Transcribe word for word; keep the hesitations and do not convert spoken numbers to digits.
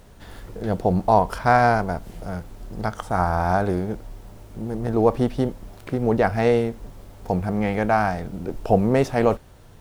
เดี๋ยวผมออกค่าแบบรักษาหรือไม่ไม่รู้ว่าพี่พี่พี่มูดอยากให้ผมทำไงก็ได้ผมไม่ใช้รถ